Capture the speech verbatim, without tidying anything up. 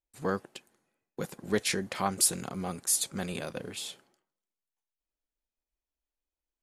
worked with Richard Thompson amongst many others.